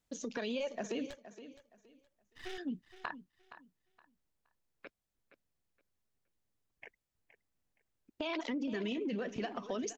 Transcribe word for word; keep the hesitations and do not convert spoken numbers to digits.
السكريات اساسا. كان عندي زمان، دلوقتي لا خالص.